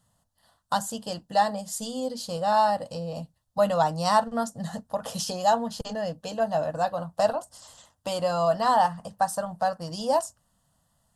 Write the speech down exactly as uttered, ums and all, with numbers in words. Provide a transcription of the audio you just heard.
Así que el plan es ir, llegar, eh, bueno, bañarnos, porque llegamos lleno de pelos, la verdad, con los perros. Pero nada, es pasar un par de días.